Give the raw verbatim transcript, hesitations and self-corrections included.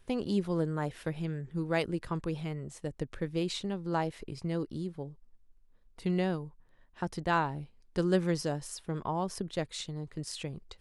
nothing evil in life for him who rightly comprehends that the privation of life is no evil. To know how to die delivers us from all subjection and constraint.